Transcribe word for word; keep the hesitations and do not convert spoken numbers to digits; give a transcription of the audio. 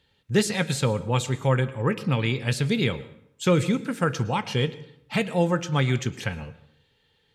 This episode was recorded originally as a video, so if you'd prefer to watch it, head over to my YouTube channel.